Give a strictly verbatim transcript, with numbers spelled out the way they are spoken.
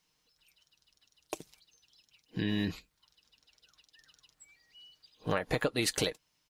Hmm. Right, pick up these clips.